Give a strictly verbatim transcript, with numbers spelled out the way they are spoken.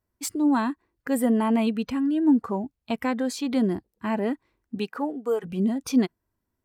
विष्णुआ गोजोन्नानै बिथांनि मुंखौ एकादशी दोनो आरो बिखौ बोर बिनो थिनो।